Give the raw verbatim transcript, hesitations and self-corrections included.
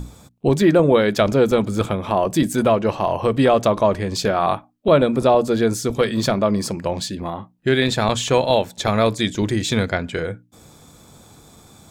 我自己认为讲这个真的不是很好，自己知道就好，何必要昭告天下？外人不知道这件事会影响到你什么东西吗？有点想要 show off 强调自己主体性的感觉。